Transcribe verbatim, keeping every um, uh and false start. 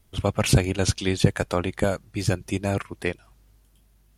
Els va perseguir l'Església catòlica bizantina rutena.